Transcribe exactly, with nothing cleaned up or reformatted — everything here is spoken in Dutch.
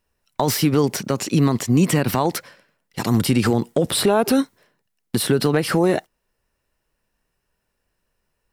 Als je wilt dat iemand niet hervalt, ja, dan moet je die gewoon opsluiten, de sleutel weggooien